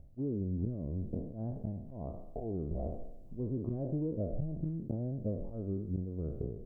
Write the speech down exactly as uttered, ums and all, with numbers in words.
William Jones, was a graduate of Hampton and of Harvard University.